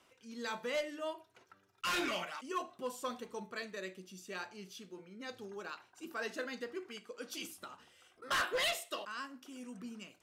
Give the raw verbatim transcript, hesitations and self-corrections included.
il labello. Allora, io posso anche comprendere che ci sia il cibo miniatura, si fa leggermente più piccolo, ci sta. Ma questo! Anche i rubinetti.